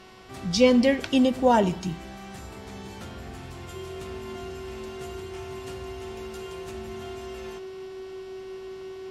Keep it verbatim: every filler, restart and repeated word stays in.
Gender inequality.